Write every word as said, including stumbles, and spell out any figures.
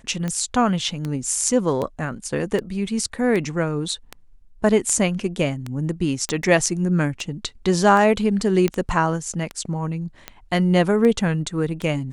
such an astonishingly civil answer that Beauty's courage rose, but it sank again when the Beast, addressing the merchant, desired him to leave the palace next morning and never return to it again,